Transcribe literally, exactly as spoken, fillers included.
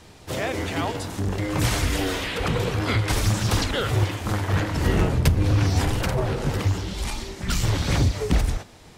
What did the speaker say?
Can count.